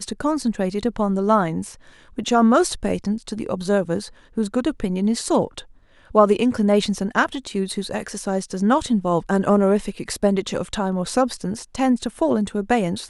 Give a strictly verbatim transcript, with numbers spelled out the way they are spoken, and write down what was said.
concentrated upon the lines which are most patent to the observers whose good opinion is sought, while the inclinations and aptitudes whose exercise does not involve an honorific expenditure of time or substance tend to fall into abeyance